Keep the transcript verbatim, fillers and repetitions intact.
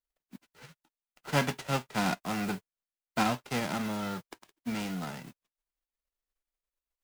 Kravatovka on the Balcar-Amur main line.